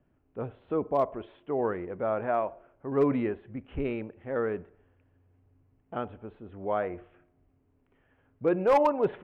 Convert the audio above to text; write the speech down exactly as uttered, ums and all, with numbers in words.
the soap opera story about how Herodias became Herod Antipas's wife. But no one was